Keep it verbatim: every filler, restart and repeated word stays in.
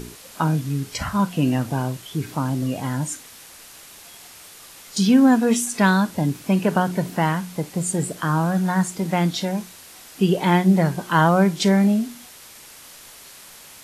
are you talking about?" he finally asked. "Do you ever stop and think about the fact that this is our last adventure, the end of our journey?"